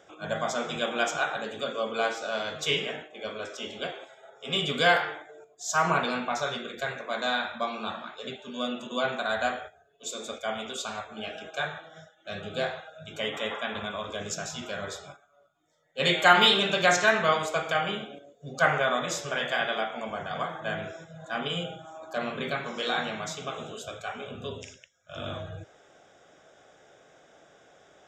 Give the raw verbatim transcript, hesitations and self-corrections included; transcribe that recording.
Ada pasal tiga belas A, ada juga dua belas C ya, tiga belas C juga. Ini juga sama dengan pasal diberikan kepada Bang Munarman. Jadi tuduhan-tuduhan terhadap ustadz-ustadz kami itu sangat menyakitkan dan juga dikait-kaitkan dengan organisasi terorisme. Jadi kami ingin tegaskan bahwa ustadz kami bukan teroris, mereka adalah pengemban dakwah, dan kami akan memberikan pembelaan yang maksimal untuk ustadz kami untuk uh,